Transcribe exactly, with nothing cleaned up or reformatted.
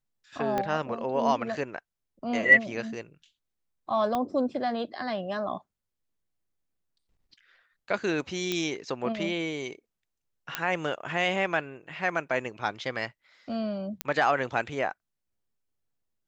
อ๋อคือถ้าสมมติโอเวอร์ออลลงทุนทีละมันขึ้นอ่ะ อืมอืม เอ เอ พี อืมก็ขึ้นอ๋อลงทุนทีละนิดอะไรอย่างเงี้ยเหรอก็คือพี่สมมุติพี่อืมให้เมื่อให้ให้มันให้มันไปหนึ่งพันใช่ไหมอืมมันจะเอาหนึ่งพันพี่อะ